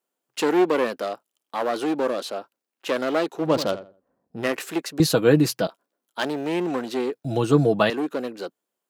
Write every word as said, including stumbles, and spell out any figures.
पिक्चरूय बरें येता, आवाजूय बरो आसा, चॅनलाय खूब आसात, नॅटफ्लिक्स बी सगळें दिसता, आनी मेन म्हणजे म्हजो मोबायलूय कनॅक्ट जाता.